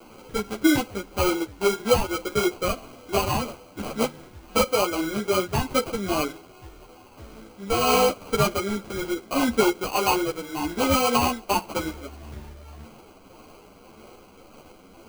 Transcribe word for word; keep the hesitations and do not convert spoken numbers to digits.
Çeşitli sayımız ziyadesi ise zarar, güç, depolarının gözden kaçınmıyor. Ve sırada mümkünün en keyifli alanlarından biri olan bahçemiz.